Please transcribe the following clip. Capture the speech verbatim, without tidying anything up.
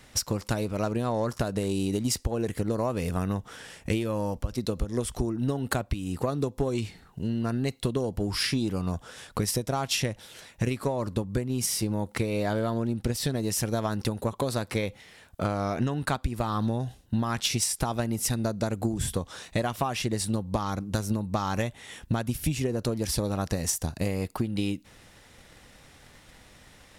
ascoltai per la prima volta dei, degli spoiler che loro avevano e io, partito per lo school, non capii. Quando poi un annetto dopo uscirono queste tracce, ricordo benissimo che avevamo l'impressione di essere davanti a un qualcosa che uh, non capivamo, ma ci stava iniziando a dar gusto. Era facile snobbar, da snobbare, ma difficile da toglierselo dalla testa, e quindi